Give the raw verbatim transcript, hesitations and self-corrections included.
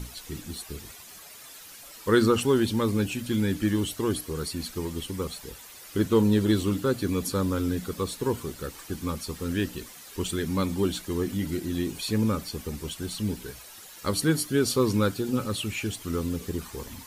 истории. Произошло весьма значительное переустройство российского государства, притом не в результате национальной катастрофы, как в пятнадцатом веке после монгольского ига или в семнадцатом после смуты, а вследствие сознательно осуществленных реформ.